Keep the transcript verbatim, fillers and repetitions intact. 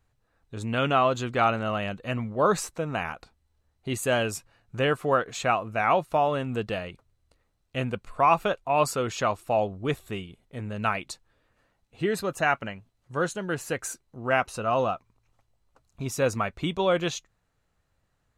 There's no knowledge of God in the land. And worse than that, he says, therefore shalt thou fall in the day, and the prophet also shall fall with thee in the night. Here's what's happening. Verse number six wraps it all up. He says, my people are just